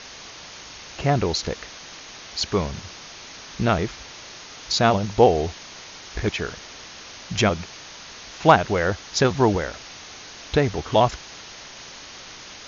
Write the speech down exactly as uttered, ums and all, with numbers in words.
candlestick, spoon, knife, salad bowl, pitcher, jug, flatware, silverware, tablecloth.